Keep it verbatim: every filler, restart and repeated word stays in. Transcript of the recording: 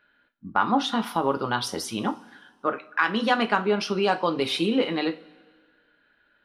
¿Vamos a favor de un asesino? Porque a mí ya me cambió en su día con The Shield en el...